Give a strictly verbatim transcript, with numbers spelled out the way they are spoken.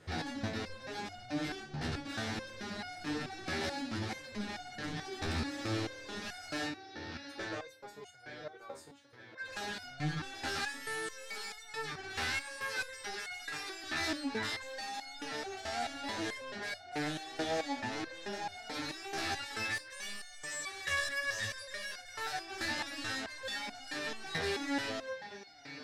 Давайте послушаем ее игру, слушаем ее.